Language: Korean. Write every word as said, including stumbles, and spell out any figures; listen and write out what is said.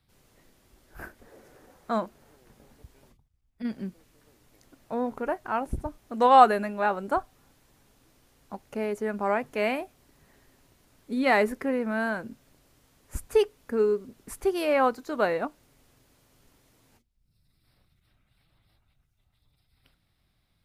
어, 응, 응. 어, 그래? 알았어. 너가 내는 거야, 먼저? 오케이, 질문 바로 할게. 이 아이스크림은 스틱, 그, 스틱이에요? 쭈쭈바예요?